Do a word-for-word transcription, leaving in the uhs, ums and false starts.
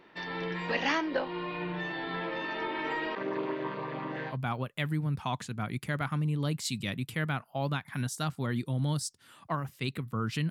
Berrando. About what everyone talks about. You care about how many likes you get. You care about all that kind of stuff where you almost are a fake version